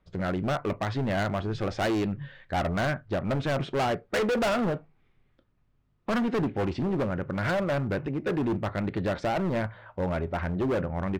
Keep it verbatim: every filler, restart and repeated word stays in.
setengah lima lepasin ya, maksudnya selesain. Karena jam enam saya harus live. Pede banget. Orang kita di polisi ini juga nggak ada penahanan, berarti kita dilimpahkan di kejaksaannya. Oh, nggak ditahan juga dong, orang di